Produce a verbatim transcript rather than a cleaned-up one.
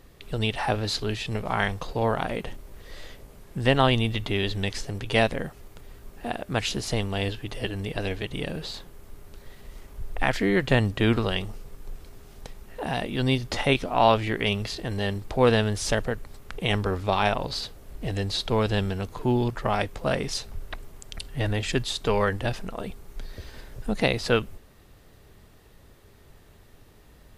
you'll need to have a solution of iron chloride. Then all you need to do is mix them together, uh, much the same way as we did in the other videos. After you're done doodling, uh, you'll need to take all of your inks and then pour them in separate amber vials and then store them in a cool, dry place. And they should store indefinitely. Okay, so